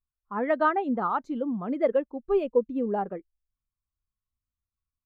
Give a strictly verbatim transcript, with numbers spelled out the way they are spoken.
அழகான இந்த ஆற்றிலும் மனிதர்கள் குப்பையை கொட்டியுள்ளார்கள்.